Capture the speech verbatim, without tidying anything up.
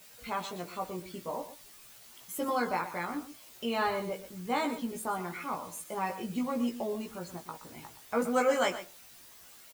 passion of helping people, similar background, and then it came to selling our house. And I, you were the only person that popped in my head. I was literally like,